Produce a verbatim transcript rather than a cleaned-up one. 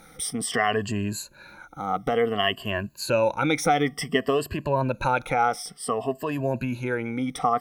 some strategies uh, better than I can. So I'm excited to get those people on the podcast. So hopefully you won't be hearing me talk